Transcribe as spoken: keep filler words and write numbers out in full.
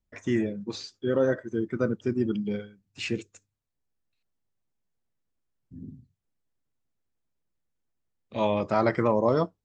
كتير يعني. بص، ايه رأيك كده نبتدي بالتيشيرت؟ اه، تعالى كده ورايا.